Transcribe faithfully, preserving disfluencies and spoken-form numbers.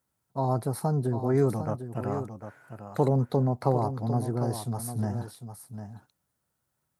ああ、じゃあああ、じゃあさんじゅうごユーロだった35ユーら、ロだったら、トロントのタトワーとロントの同じぐらいしタワーますね。と同じぐらいしますね。